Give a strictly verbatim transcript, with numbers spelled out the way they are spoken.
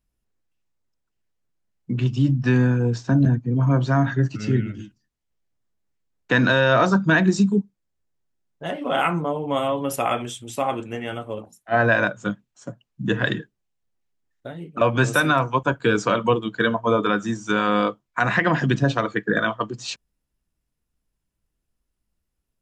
جديد، آه، استنى كريم محمود عبد العزيز عمل حاجات كتير امم جديد. كان آه، قصدك من اجل زيكو؟ ايوه يا عم، هو ما هو ما صعب، مش مش صعب الدنيا انا خالص. آه لا لا، صح صح، دي حقيقة. ايوه طب استنى بسيط. اخبطك سؤال برضو. كريم محمود عبد العزيز، آه، انا حاجة ما حبيتهاش على فكرة، يعني انا ما حبيتش